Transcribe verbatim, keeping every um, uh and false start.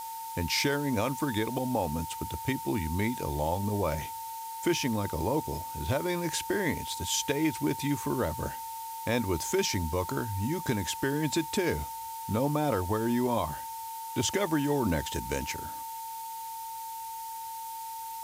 and sharing unforgettable moments with the people you meet along the way. Fishing like a local is having an experience that stays with you forever. And with Fishing Booker, you can experience it too, no matter where you are. Discover your next adventure.